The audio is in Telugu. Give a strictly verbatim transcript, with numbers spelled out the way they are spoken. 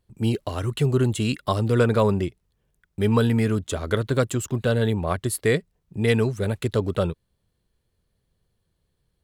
మీ ఆరోగ్యం గురించి ఆందోళనగా ఉంది, మిమ్మల్ని మీరు జాగ్రత్తగా చూస్కుంటానని మాటిస్తే నేను వెనక్కి తగ్గుతాను.